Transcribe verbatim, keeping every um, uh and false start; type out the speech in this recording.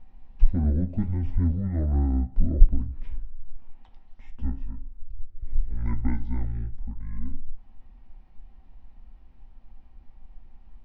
Le reconnaîtrez-vous dans le PowerPoint? Tout à fait. On est basé à Montpellier.